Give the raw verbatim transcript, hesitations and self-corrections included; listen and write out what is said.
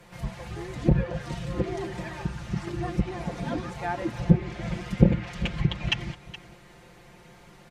Got it.